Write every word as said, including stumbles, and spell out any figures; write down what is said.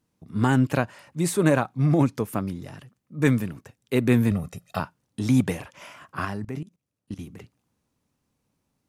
mantra vi suonerà molto familiare. Benvenute e benvenuti a Liber, alberi, libri.